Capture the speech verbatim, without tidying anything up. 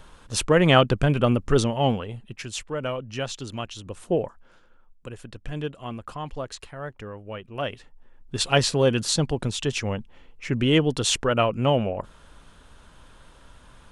The spreading out depended on the prism only. It should spread out just as much as before. But if it depended on the complex character of white light, this isolated simple constituent should be able to spread out no more.